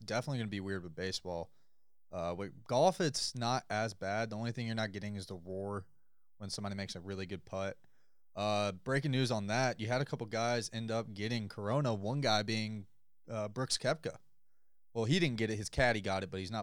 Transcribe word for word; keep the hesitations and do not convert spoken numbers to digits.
definitely going to be weird with baseball. Uh, with golf, it's not as bad. The only thing you're not getting is the roar when somebody makes a really good putt. Uh, breaking news on that, you had a couple guys end up getting corona, one guy being uh, Brooks Koepka. Well, he didn't get it. His caddy got it, but he's not